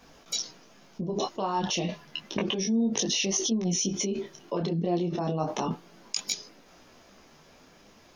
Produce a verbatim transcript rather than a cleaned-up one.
Bob pláče, protože mu před šesti měsíci odebrali varlata.